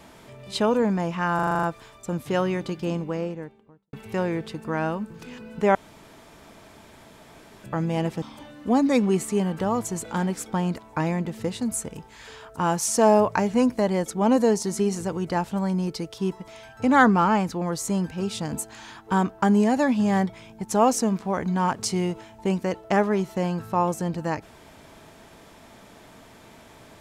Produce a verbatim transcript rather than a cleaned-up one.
Children may have some failure to gain weight or, or failure to grow. There are manifest. One thing we see in adults is unexplained iron deficiency. Uh, so I think that it's one of those diseases that we definitely need to keep in our minds when we're seeing patients. Um, on the other hand, it's also important not to think that everything falls into that